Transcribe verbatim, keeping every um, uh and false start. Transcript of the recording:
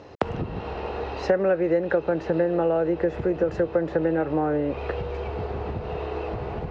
Sembla evident que el pensament melòdic és fruit del seu pensament harmònic.